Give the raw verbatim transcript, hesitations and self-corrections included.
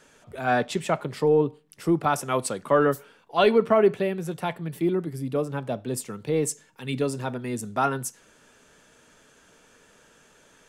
Uh, chip shot control, true pass and outside curler. I would probably play him as an attacking midfielder because he doesn't have that blister and pace and he doesn't have amazing balance.